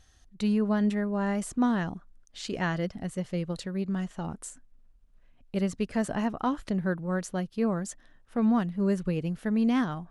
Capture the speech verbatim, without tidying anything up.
Do you wonder why I smile?" she added, as if able to read my thoughts. "It is because I have often heard words like yours from one who is waiting for me now."